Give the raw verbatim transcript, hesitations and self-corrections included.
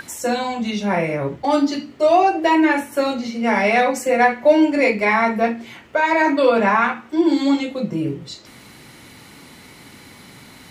nação de Israel, onde toda a nação de Israel será congregada para adorar um único Deus.